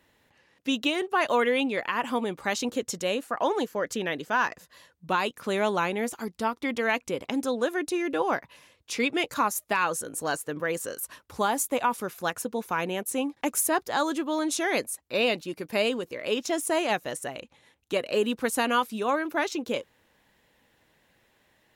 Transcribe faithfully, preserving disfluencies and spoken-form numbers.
Begin by ordering your at-home impression kit today for only fourteen ninety-five. Byte Clear aligners are doctor-directed and delivered to your door. Treatment costs thousands less than braces. Plus, they offer flexible financing, accept eligible insurance, and you can pay with your H S A F S A. Get eighty percent off your impression kit